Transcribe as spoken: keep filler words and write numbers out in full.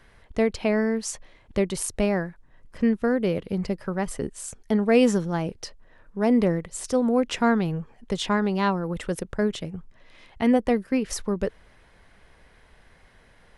their terrors, their despair, converted into caresses and rays of light, rendered still more charming the charming hour which was approaching, and that their griefs were but